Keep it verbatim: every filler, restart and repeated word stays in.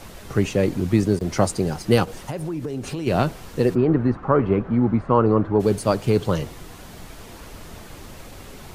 Appreciate your business and trusting us. Now, have we been clear that at the end of this project, you will be signing on to a website care plan?